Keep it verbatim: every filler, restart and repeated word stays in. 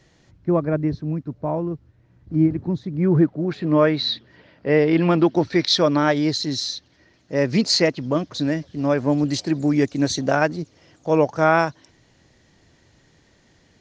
que eu agradeço muito o Paulo, e ele conseguiu o recurso e nós, é, ele mandou confeccionar esses é, vinte e sete bancos, né, que nós vamos distribuir aqui na cidade, colocar